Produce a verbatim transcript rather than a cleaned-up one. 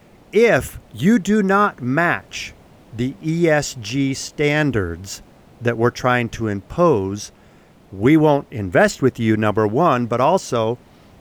If you do not match the E S G standards that we're trying to impose, we won't invest with you, number one, but also